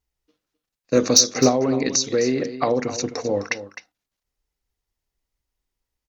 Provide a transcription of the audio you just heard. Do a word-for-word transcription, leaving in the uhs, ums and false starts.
that was ploughing its way out of the port.